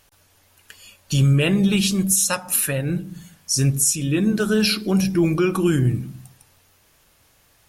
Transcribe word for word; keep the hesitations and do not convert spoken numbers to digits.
Die männlichen Zapfen sind zylindrisch und dunkelgrün.